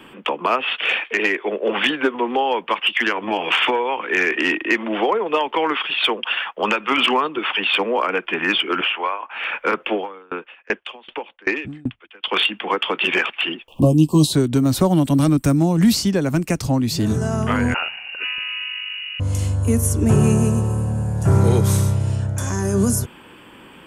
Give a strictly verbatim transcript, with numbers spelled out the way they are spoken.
en masse, et on, on vit des moments particulièrement forts et, et émouvants, et on a encore le frisson. On a besoin de frissons à la télé le soir euh, pour euh, être transporté, et puis peut-être aussi pour être diverti. Bon, Nikos, demain soir, on entendra notamment Lucille, elle a vingt-quatre ans, Lucille. Ouais. It's me. Ouf. I was...